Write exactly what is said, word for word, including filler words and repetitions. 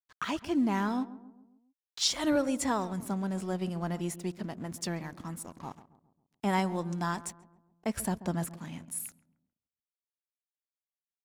I can now generally tell when someone is living in one of these three commitments during our consult call, and I will not accept them as clients.